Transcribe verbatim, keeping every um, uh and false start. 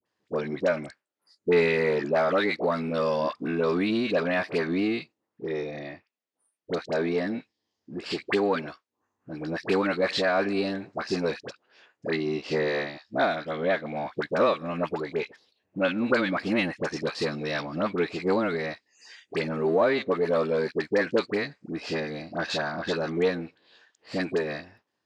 por invitarme. Eh, la verdad que cuando lo vi, la primera vez que vi, eh, todo está bien, dije, qué bueno, ¿entendés? Qué bueno que haya alguien haciendo esto. Y dije, nada, lo veía como espectador, no, no porque que, no, nunca me imaginé en esta situación, digamos, ¿no? Pero dije, qué bueno que, que en Uruguay, porque lo, lo detecté al toque, dije, haya, haya también gente